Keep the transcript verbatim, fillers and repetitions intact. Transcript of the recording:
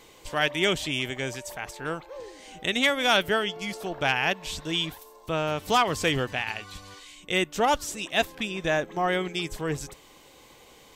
Let's ride the Yoshi because it's faster. And here we got a very useful badge, the uh, Flower Saver badge. It drops the F P that Mario needs for his